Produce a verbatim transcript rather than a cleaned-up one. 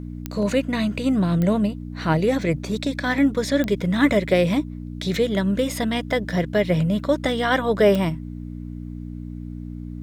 Covid nineteen मामलों में हालिया वृद्धि के कारण बुजुर्ग इतना डर गए हैं कि वे लंबे समय तक घर पर रहने को तैयार हो गए हैं।